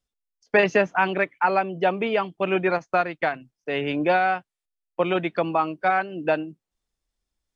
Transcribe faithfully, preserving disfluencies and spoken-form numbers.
spesies anggrek alam Jambi yang perlu dilestarikan, sehingga perlu dikembangkan dan